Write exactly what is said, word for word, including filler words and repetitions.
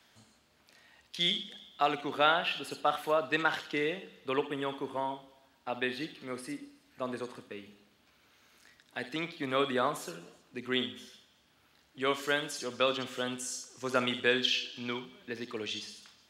qui a le courage de se parfois démarquer de l'opinion courante en Belgique, mais aussi dans des autres pays? I think you know the answer, the Greens. Your friends, your Belgian friends, vos amis belges, nous, les écologistes.